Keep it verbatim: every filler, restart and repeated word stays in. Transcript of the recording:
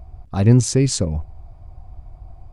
I didn't say so.